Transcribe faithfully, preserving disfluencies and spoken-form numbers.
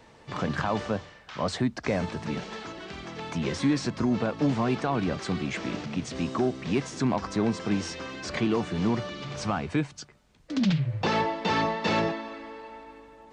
Ihr könnt kaufen, was heute geerntet wird. Die süßen Trauben Uva Italia zum Beispiel gibt es bei Coop jetzt zum Aktionspreis das Kilo für nur zwei fünfzig.